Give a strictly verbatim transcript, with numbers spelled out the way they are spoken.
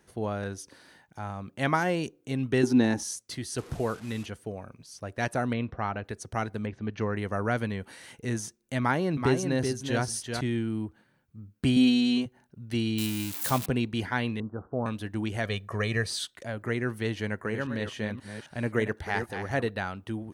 was, um, am I in business to support Ninja Forms? Like that's our main product. It's a product that makes the majority of our revenue. Is, am I in, am business, I in business just ju- to be the company behind Ninja Forms, or do we have a greater, a greater vision, a greater mission, and a greater path that we're headed down? Do